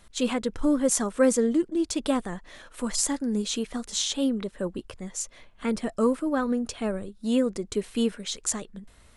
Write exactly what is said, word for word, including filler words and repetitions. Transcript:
She had to pull herself resolutely together, for suddenly she felt ashamed of her weakness, and her overwhelming terror yielded to feverish excitement.